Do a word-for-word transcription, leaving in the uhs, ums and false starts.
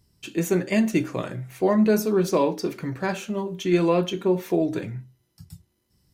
is an anticline formed as a result of compressional geological folding.